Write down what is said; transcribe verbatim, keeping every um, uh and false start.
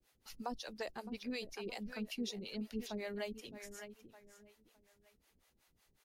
much of the ambiguity and confusion in amplifier ratings.